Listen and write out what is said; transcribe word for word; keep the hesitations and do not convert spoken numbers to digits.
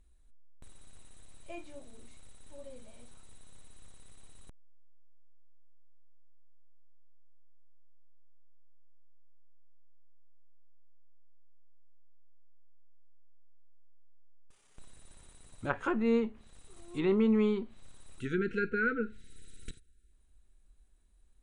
Et du rouge pour les lèvres. Mercredi, il est minuit. Tu veux mettre la table ?